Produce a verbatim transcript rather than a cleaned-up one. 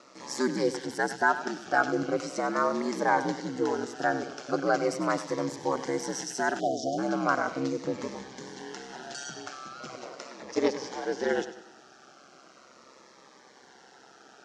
Судейский состав представлен профессионалами из разных регионов страны во главе с мастером спорта СССР Волжанином Маратом Якуповым. Интересно, разрежешь?